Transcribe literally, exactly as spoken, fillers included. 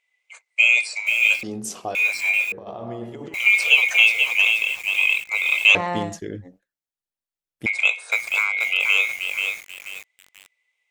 Beans high. I mean, I've been to.